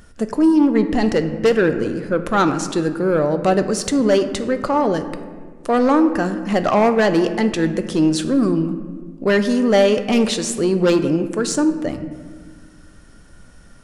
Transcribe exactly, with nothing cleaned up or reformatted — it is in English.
The queen repented bitterly her promise to the girl, but it was too late to recall it, for Lanka had already entered the king's room, where he lay anxiously waiting for something.